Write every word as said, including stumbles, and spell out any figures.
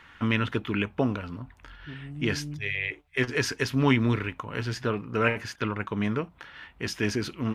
a menos que tú le pongas, ¿no? Mm. Y este es, es, es muy, muy rico. Ese sí, te, de verdad que sí te lo recomiendo. Este, ese es un,